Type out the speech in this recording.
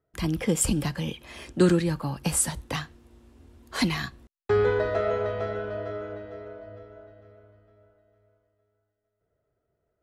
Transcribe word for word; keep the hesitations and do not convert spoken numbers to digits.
단 그 생각을 누르려고 애썼다. 허나